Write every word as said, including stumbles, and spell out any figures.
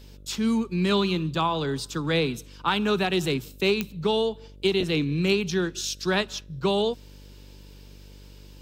two million dollars to raise. I know that is a faith goal. It is a major stretch goal.